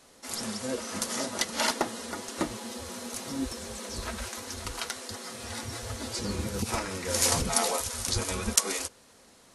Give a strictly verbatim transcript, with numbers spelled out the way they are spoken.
So the pan go around that one, because I know where the queen